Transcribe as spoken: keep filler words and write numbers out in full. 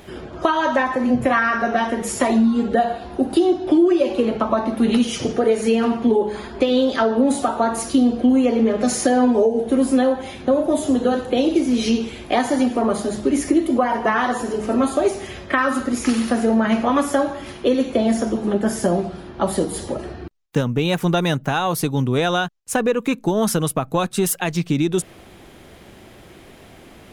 Qual a data de entrada, data de saída, o que inclui aquele pacote turístico, por exemplo, tem alguns pacotes que incluem alimentação, outros não. Então o consumidor tem que exigir essas informações por escrito, guardar essas informações, caso precise fazer uma reclamação, ele tem essa documentação ao seu dispor. Também é fundamental, segundo ela, saber o que consta nos pacotes adquiridos